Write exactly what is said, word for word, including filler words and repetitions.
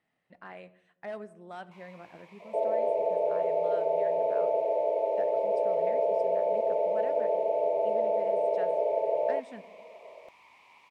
I I always love hearing about other people's stories because I love hearing about that cultural heritage and that makeup, whatever it may be, even if it is just, I understand